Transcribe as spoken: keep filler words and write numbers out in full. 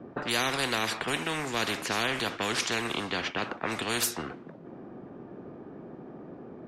Jahre nach Gründung war die Zahl der Baustellen in der Stadt am größten.